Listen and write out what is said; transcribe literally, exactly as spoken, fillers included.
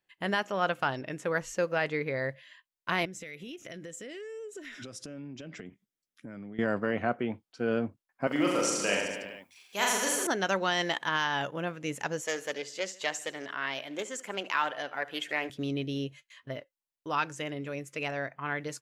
And that's a lot of fun. And so we're so glad you're here. I'm Sarah Heath, and this is Justin Gentry. And we are very happy to have you with us today. Yeah, so this is another one, uh, one of these episodes that is just Justin and I. And this is coming out of our Patreon community that logs in and joins together on our Discord